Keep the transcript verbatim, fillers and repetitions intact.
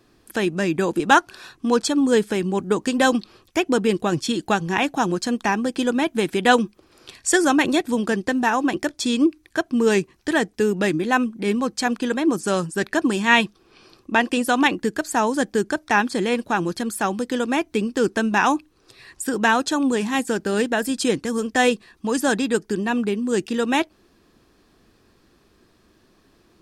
phẩy bảy độ Vĩ Bắc, một trăm mười phẩy một độ Kinh Đông, cách bờ biển Quảng Trị, Quảng Ngãi khoảng một trăm tám mươi ki lô mét về phía đông. Sức gió mạnh nhất vùng gần tâm bão mạnh cấp chín, cấp mười, tức là từ bảy mươi lăm đến một trăm ki lô mét một giờ, giật cấp mười hai. Bán kính gió mạnh từ cấp sáu, giật từ cấp tám trở lên khoảng một trăm sáu mươi ki lô mét tính từ tâm bão. Dự báo trong mười hai giờ tới, bão di chuyển theo hướng Tây, mỗi giờ đi được từ năm đến mười ki lô mét.